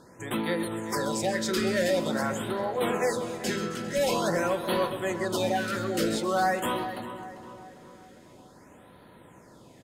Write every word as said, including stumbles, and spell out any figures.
There's actually heaven, I sure would hate to go to hell for thinking that I was right.